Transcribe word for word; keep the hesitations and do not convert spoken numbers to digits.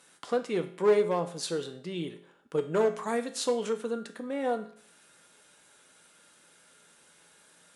Plenty of brave officers indeed, but no private soldier for them to command.